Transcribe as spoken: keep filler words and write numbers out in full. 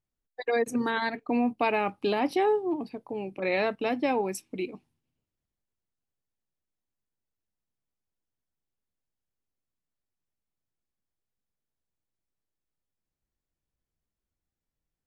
Pero es mar como para playa, o sea, como para ir a la playa o es frío.